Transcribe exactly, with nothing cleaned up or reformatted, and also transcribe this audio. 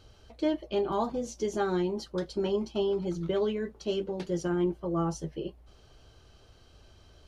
Objective in all his designs were to maintain his billiard table design philosophy.